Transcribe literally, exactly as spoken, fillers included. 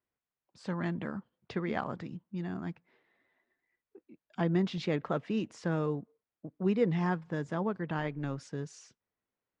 Surrender to reality, you know, like I mentioned she had club feet, so w we didn't have the Zellweger diagnosis